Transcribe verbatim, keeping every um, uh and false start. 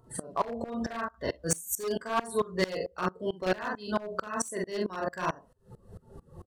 au contracte, sunt cazuri de a cumpăra din nou case de marcat.